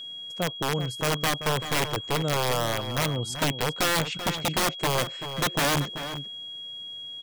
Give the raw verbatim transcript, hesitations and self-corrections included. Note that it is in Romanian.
Stau, stau da pe o flaută tenor, manuscrit oca și câștigat de curând